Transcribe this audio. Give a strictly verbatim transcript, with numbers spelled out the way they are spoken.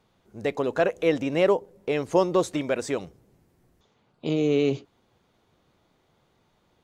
de colocar el dinero en fondos de inversión? Eh,